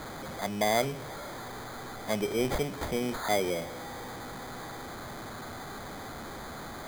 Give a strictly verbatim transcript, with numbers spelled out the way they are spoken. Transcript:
a man and the ancient king Aya.